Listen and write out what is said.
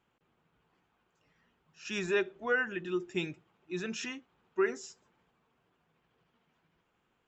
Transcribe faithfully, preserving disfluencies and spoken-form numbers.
She's a queer little thing, isn't she, Prince?